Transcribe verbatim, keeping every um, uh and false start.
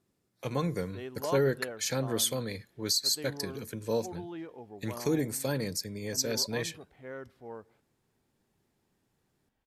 Among them, they the cleric Chandraswami was suspected of involvement, including financing the assassination.